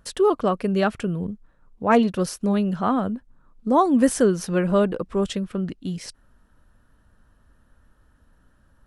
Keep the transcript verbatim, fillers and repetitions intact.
It's two o'clock in the afternoon. While it was snowing hard, long whistles were heard approaching from the east.